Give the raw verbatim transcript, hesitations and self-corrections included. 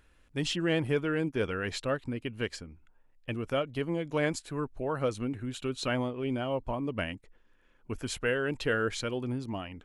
Then she ran hither and thither, a stark naked vixen, and without giving a glance to her poor husband, who stood silently now upon the bank, with despair and terror settled in his mind,